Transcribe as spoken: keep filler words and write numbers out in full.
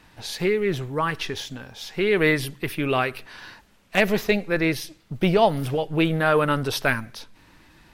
Here is righteousness. Here is, if you like, everything that is beyond what we know and understand.